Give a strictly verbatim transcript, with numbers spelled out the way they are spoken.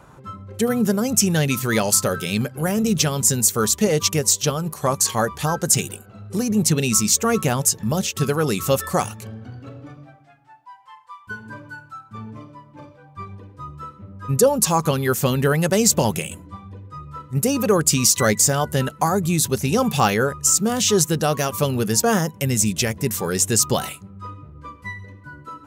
During the nineteen ninety-three All-Star Game, Randy Johnson's first pitch gets John Kruk's heart palpitating, leading to an easy strikeout, much to the relief of Kruk. Don't talk on your phone during a baseball game. David Ortiz strikes out, then argues with the umpire, smashes the dugout phone with his bat, and is ejected for his display.